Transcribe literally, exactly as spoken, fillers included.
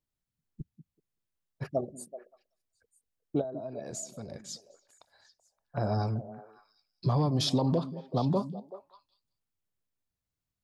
خلاص. لا لا، انا اسف انا اسف. آم، ما هو مش لمبة لمبة.